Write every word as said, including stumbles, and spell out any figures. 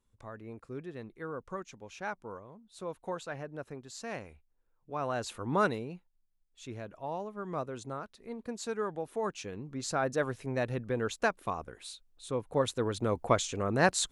The party included an irreproachable chaperone, so of course I had nothing to say. While as for money, she had all of her mother's not inconsiderable fortune, besides everything that had been her stepfather's, so of course there was no question on that score.